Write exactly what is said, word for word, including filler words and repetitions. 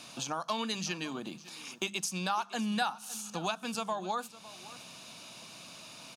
in our own ingenuity. It, it's not enough. The weapons of our warfare